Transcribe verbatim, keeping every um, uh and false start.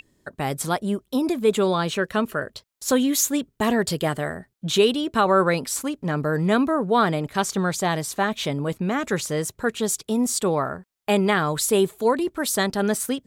Beds let you individualize your comfort, so you sleep better together. J D Power ranks Sleep Number number one in customer satisfaction with mattresses purchased in-store. And now save forty percent on the Sleep